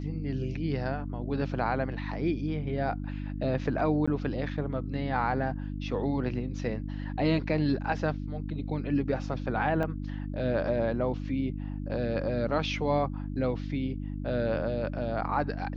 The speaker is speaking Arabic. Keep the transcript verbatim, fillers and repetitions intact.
عايزين نلغيها موجودة في العالم الحقيقي، هي آه، في الأول وفي الآخر مبنية على شعور الإنسان أيا كان. للأسف ممكن يكون اللي بيحصل في العالم آه، آه، لو في آه، آه، رشوة، لو في آه، آه، آه، عد